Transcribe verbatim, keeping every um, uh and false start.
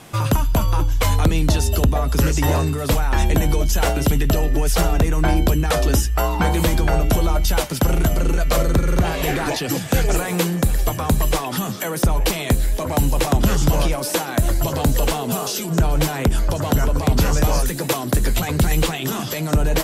I mean, just go bonkers, make the young girls wild, and then go topless, make the dope boys smile. They don't need binoculars, make the nigga wanna pull out choppers. They got you. Ring, ba bum ba bum, aerosol can, ba bum ba bum. Monkey outside, ba bum ba bum. Shooting all night, ba bum ba bum. Stick a bomb, stick a clang clang clang. Bang on all that.